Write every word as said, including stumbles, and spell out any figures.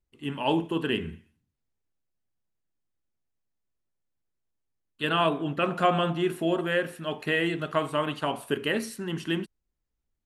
im Auto drin. Genau, und dann kann man dir vorwerfen, okay, und dann kannst du sagen, ich habe es vergessen, im schlimmsten